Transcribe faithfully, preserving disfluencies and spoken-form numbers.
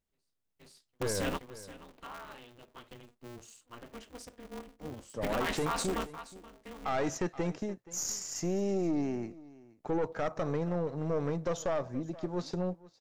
Você, é. não, você não tá ainda com aquele impulso, mas depois que você pegou o impulso, então, é mais aí fácil, que, mais fácil manter um... Aí você tem que se colocar também num, num momento da sua vida que você não